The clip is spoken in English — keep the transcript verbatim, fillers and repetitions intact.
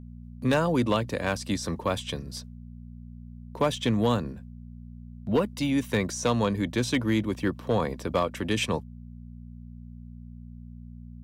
Now we'd like to ask you some questions. Question one. What do you think someone who disagreed with your point about traditional